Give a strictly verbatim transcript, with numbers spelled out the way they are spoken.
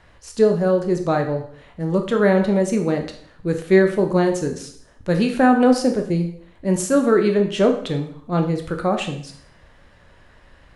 still held his Bible and looked around him as he went with fearful glances, but he found no sympathy, and Silver even joked him on his precautions.